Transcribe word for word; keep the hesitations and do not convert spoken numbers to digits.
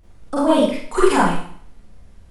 Awake, quick eye!